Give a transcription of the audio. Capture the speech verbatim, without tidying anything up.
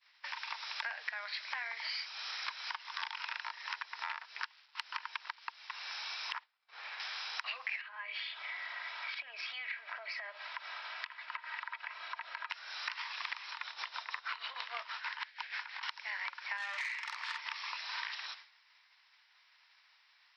Uh, gotta watch the flowers. Oh gosh, this thing is huge from close up. Oh, God, God.